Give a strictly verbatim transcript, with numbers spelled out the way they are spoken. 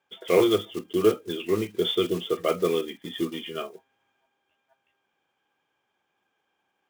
L'estroli d'estructura és l'únic que s'ha conservat de l'edifici original.